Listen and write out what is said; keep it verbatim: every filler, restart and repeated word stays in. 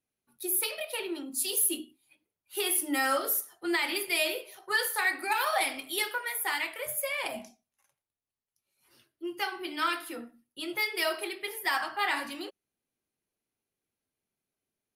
que sempre que ele mentisse, his nose, o nariz dele, will start growing, ia começar a crescer. Então, Pinóquio entendeu que ele precisava parar de mentir.